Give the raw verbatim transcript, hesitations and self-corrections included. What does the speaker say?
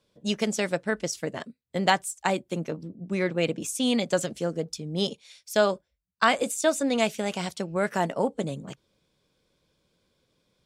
you can serve a purpose for them. And that's, I think, a weird way to be seen. It doesn't feel good to me. So I, it's still something I feel like I have to work on opening. Like,